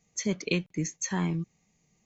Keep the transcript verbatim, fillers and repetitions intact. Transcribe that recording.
elected at this time.